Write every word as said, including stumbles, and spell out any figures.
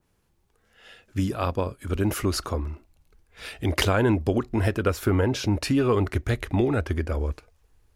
Wie aber über den Fluss kommen? In kleinen Booten hätte das für Menschen, Tiere und Gepäck Monate gedauert.